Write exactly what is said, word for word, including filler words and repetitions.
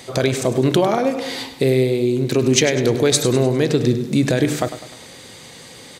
Tariffa puntuale, eh, introducendo questo nuovo metodo di tariffa